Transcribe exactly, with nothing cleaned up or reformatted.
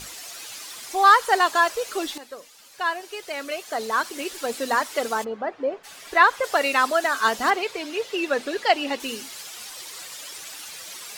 હું આ સલાહકારથી ખુશ હતો કારણ કે તેમણે કલાક દીઠ વસૂલાત કરવાને બદલે પ્રાપ્ત પરિણામોના આધારે તેમની ફી વસૂલ કરી હતી.